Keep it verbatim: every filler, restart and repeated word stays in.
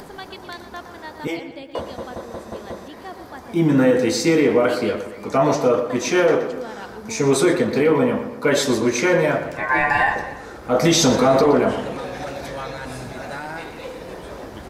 Semakin mantap menatap эм тэ ка ke empat puluh sembilan di Kabupaten. Именно этой серии в архив, потому что отвечают очень высоким требованиям качества звучания, отличным контролем